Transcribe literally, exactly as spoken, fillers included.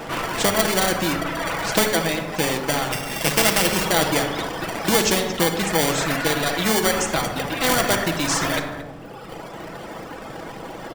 sono arrivati stoicamente da Castello Mare di Stabia duecento tifosi della Juve Stabia. È una partitissima.